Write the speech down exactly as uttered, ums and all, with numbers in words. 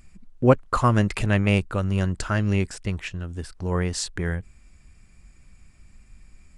What comment can I make on the untimely extinction of this glorious spirit?